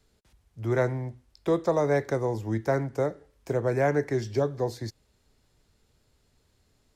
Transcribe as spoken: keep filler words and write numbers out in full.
Durant tota la dècada dels vuitanta treballà en aquest joc del sistema.